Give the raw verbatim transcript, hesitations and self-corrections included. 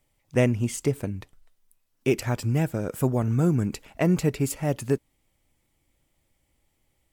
Then he stiffened. It had never for one moment entered his head that